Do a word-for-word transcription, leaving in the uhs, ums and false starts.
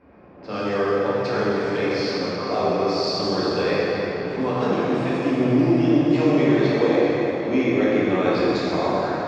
On your upturned face on a cloudless summer's day, from one hundred fifty million kilometers away, we recognize its power.